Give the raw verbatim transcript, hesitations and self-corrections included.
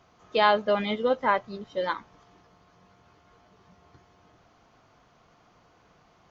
که از دانشگاه تعطیل شدم.